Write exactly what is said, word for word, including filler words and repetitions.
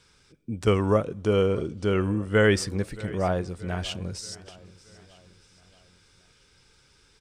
the the the very significant rise of nationalists